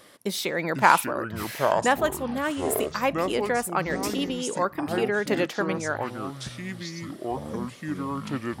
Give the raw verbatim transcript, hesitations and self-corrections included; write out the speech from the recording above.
is sharing your password. Sharing your password. Netflix will now use the I P Netflix address on your T V or computer to determine your on your T V or computer to